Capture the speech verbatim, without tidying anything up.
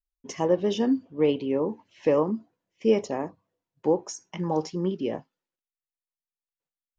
television, radio, film, theatre, books and multimedia.